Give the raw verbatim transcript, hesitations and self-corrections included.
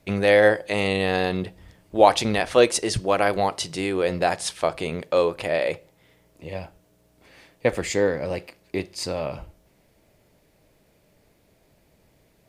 there and watching Netflix is what I want to do, and that's fucking okay. Yeah. Yeah, for sure. Like, it's, uh...